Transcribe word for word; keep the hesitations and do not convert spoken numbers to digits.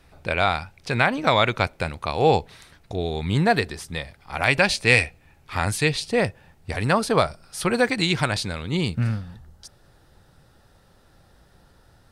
たら、じゃあ何が悪かったのかをこうみんなでですね洗い出して反省してやり直せばそれだけでいい話なのに、うん